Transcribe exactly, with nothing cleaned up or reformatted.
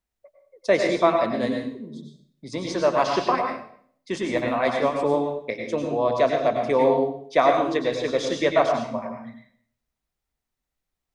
在西方很多人已经意识到它失败。 就是原来希望说给中国加入 W T O， 加入这个这个世界大商团，